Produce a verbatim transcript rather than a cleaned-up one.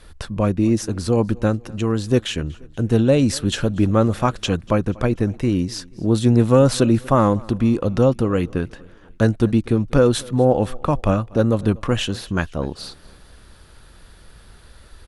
by this exorbitant jurisdiction, and the lace which had been manufactured by the patentees was universally found to be adulterated and to be composed more of copper than of the precious metals.